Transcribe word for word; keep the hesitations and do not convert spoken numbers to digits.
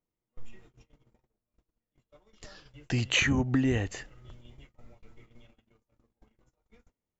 ты че блядь